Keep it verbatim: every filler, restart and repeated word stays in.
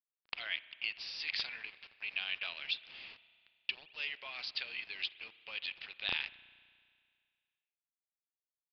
Alright, it's six hundred forty-nine dollars. Don't let your boss tell you there's no budget for that.